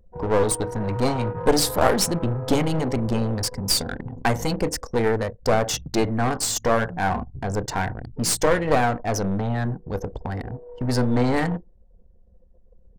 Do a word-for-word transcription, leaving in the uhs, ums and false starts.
grows within the game. But as far as the beginning of the game is concerned, I think it's clear that Dutch did not start out as a tyrant. He started out as a man with a plan. He was a man